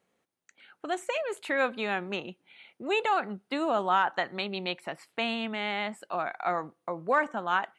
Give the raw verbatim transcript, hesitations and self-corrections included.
Well, the same is true of you and me. We don't do a lot that maybe makes us famous or, or, or worth a lot